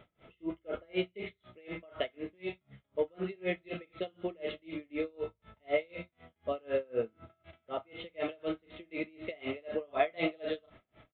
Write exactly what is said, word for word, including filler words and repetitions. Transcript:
shoot करता है six frame पर सेकंड में और one zero eight zero pixel full HD video है और काफी अच्छा कैमरा वन सिक्सटी डिग्री इसका एंगल है, पूरा वाइड एंगल है जो